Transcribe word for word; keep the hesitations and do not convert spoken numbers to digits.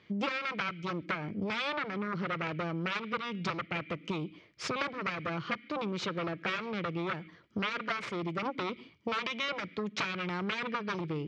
ಧ್ಯಾನದಾದ್ಯಂತ ನಯನ ಮನೋಹರವಾದ Margaret ಜಲಪಾತಕ್ಕೆ ಸುಲಭವಾದ ಹತ್ತು ನಿಮಿಷಗಳ ಕಾಲ್ನಡಿಗೆಯ ಮಾರ್ಗ ಸೇರಿದಂತೆ ನಡಿಗೆ ಮತ್ತು ಚಾರಣ ಮಾರ್ಗಗಳಿವೆ.